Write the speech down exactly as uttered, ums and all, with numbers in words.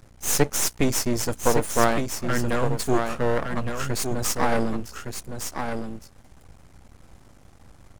Six species of butterfly are known to occur on Christmas Island. Christmas Island.